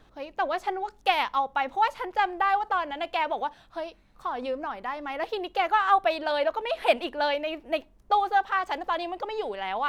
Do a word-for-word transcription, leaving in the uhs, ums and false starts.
เฮ้ยแต่ว่าฉันว่าแกเอาไปเพราะว่าฉันจำได้ว่าตอนนั้นนะแกบอกว่าเฮ้ยขอยืมหน่อยได้ไหมแล้วทีนี้แกก็เอาไปเลยแล้วก็ไม่เห็นอีกเลยในในตู้เสื้อผ้าฉันตอนนี้มันก็ไม่อยู่แล้วอะ